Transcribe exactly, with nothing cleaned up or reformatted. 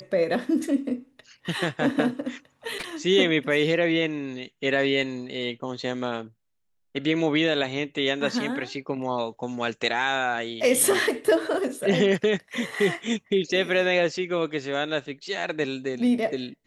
espera. Sí, en mi país era bien, era bien, eh, ¿cómo se llama? Es bien movida la gente y anda siempre Ajá, así como, como alterada y, exacto, exacto. y, y siempre Y andan así como que se van a asfixiar del, del, mira, del...